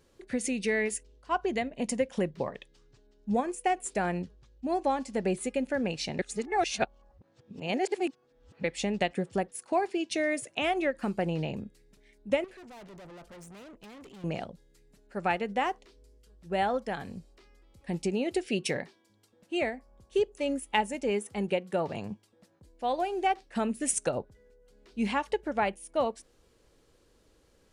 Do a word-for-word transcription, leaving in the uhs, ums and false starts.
procedures, copy them into the clipboard. Once that's done, move on to the basic information. Manage the description that reflects core features and your company name. Then provide the developer's name and email. Provided that, well done. Continue to feature. Here, keep things as it is and get going. Following that comes the scope. You have to provide scopes